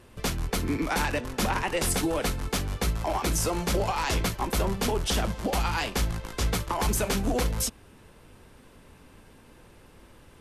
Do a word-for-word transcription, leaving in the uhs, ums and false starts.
My the baddest good. Oh, I'm some boy. I'm some butcher boy. Oh, I'm some good.